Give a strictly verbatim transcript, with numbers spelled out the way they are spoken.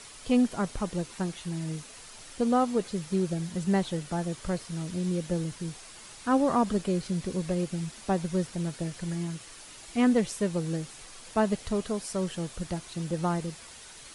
Kings are public functionaries. The love which is due them is measured by their personal amiability, our obligation to obey them by the wisdom of their commands, and their civil list by the total social production divided.